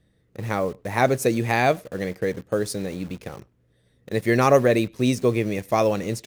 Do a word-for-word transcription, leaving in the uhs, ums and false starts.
and how the habits that you have are going to create the person that you become. And if you're not already, please go give me a follow on Instagram.